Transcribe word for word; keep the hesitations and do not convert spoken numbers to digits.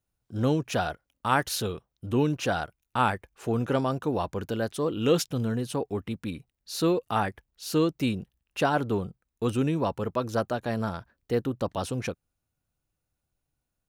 णव चार आठ स दोन चार आठ फोन क्रमांक वापरतल्याचो लस नोंदणेचो ओटीपी स आठ स तीन चार दोन अजूनय वापरपाक जाता काय ना तें तूं तपासूंक शक